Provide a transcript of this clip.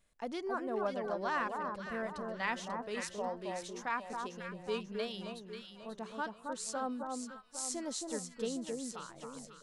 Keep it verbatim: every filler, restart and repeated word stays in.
I did not know whether to laugh and compare it to the National Baseball League's trafficking in big names, or to hunt for some sinister danger sign.